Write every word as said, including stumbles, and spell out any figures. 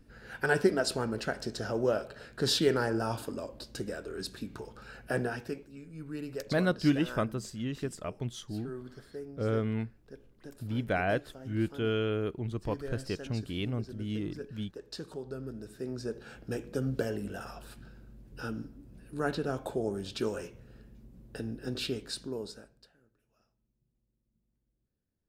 And I think that's why I'm attracted to her work, because she and I laugh a lot together as people. And I think you, you really get to. Ich meine, natürlich fantasiere ich jetzt ab und zu, ähm, wie weit würde unser Podcast jetzt schon gehen und wie wie tickle them and the things that make them belly laugh. Um, right at our core is joy, and and she explores that.